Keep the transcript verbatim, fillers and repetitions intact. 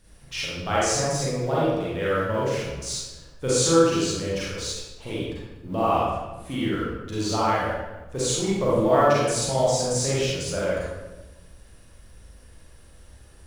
By sensing lightly their emotions, the surges of interest, hate, love, fear, desire, the sweep of large and small sensations that occur.